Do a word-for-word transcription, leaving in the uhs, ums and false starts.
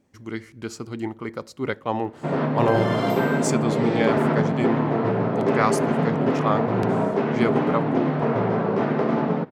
Když budeš deset hodin klikat tu reklamu, ono se to zmiňuje v každém podcastu, v každém článku, že opravdu